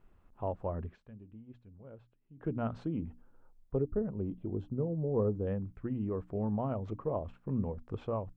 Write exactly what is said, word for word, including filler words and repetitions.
How far it extended east and west he could not see, but apparently it was no more than three or four miles across from north to south.